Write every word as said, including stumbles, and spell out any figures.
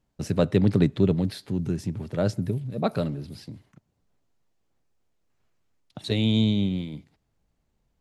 Você vai ter muita leitura, muito estudo assim por trás, entendeu? É bacana mesmo, assim. Sim.